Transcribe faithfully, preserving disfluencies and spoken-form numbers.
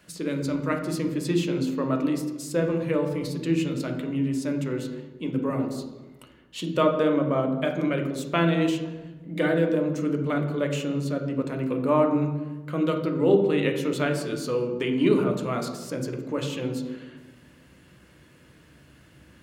Students and practicing physicians from at least seven health institutions and community centers in the Bronx. She taught them about ethnomedical Spanish, guided them through the plant collections at the Botanical Garden, conducted role-play exercises so they knew how to ask sensitive questions,